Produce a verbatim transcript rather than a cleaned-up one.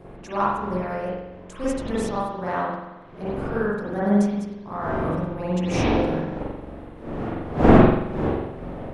dropped the lariat, twisted herself around, and curved a lemon-tinted arm over the ranger's shoulder.